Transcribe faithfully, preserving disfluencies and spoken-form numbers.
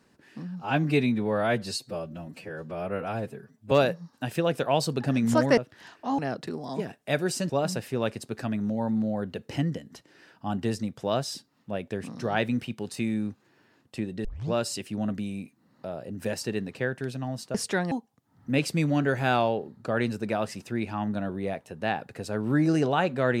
Mm-hmm. I'm getting to where I just about don't care about it either. But I feel like they're also becoming it's more... Like they own out too long. Yeah, ever since Plus, I feel like it's becoming more and more dependent on Disney Plus. Like, they're mm-hmm. driving people to to the Disney Plus if you want to be uh, invested in the characters and all this stuff. Strung. Makes me wonder how Guardians of the Galaxy three, how I'm going to react to that. Because I really like Guardians